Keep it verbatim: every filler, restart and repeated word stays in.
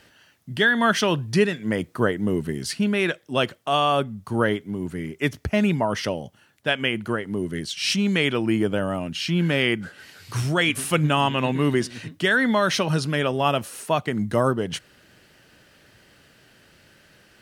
Gary Marshall didn't make great movies. He made like a great movie. It's Penny Marshall that made great movies. She made A League of Their Own. She made great, phenomenal movies. Gary Marshall has made a lot of fucking garbage.